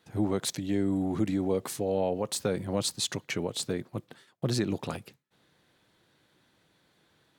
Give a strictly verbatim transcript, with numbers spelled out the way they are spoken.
Who works for you? Who do you work for? What's the what's the structure? What's the what what does it look like?